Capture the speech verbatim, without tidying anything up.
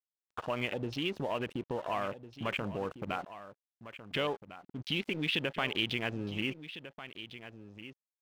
calling it a disease, while other people are much on board for that. Joe, do you think we should define aging as a disease? We should define aging as a disease.